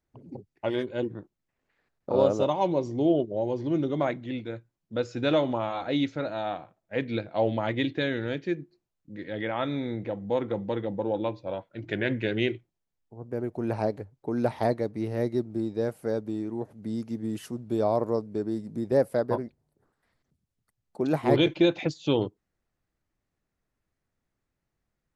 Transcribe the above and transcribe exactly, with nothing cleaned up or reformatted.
حبيب قلبي. هو آه لا. الصراحة مظلوم، هو مظلوم انه جه مع الجيل ده. بس ده لو مع اي فرقة عدلة او مع جيل تاني يونايتد، ج- يا جدعان جبار جبار جبار والله، بصراحة امكانيات جميلة. هو بيعمل كل حاجة، كل حاجة، بيهاجم، بيدافع، بيروح، بيجي، بيشوط، بيعرض، بي- بي- بيدافع، آه. بيعمل كل وغير حاجة. كده تحسه